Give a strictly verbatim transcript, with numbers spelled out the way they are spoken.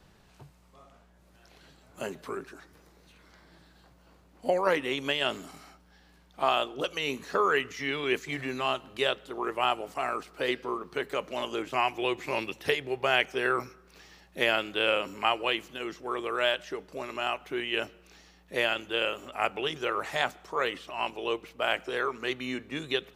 Thank you, preacher. All right, amen. Uh, let me encourage you, if you do not get the Revival Fires paper, to pick up one of those envelopes on the table back there. And uh, my wife knows where they're at. She'll point them out to you. And uh, I believe there are half-price envelopes back there. Maybe you do get the